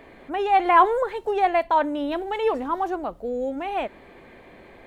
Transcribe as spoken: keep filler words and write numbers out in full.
ไม่เย็นแล้วให้กูเย็นเลยตอนนี้มึงไม่ได้อยู่ในห้องประชุมกับกูไม่เห็น